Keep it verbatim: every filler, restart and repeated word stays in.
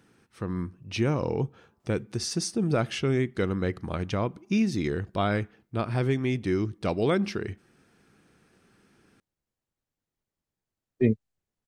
from Joe that the system's actually going to make my job easier by not having me do double entry.